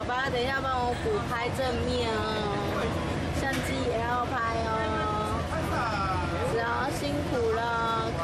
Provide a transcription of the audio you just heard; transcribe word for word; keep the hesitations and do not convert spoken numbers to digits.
爸爸，等一下帮我补拍正面哦，相机也要拍哦，子豪辛苦了。